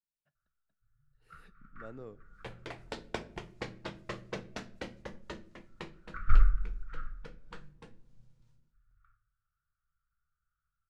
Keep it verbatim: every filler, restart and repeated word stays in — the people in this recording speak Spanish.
Mano,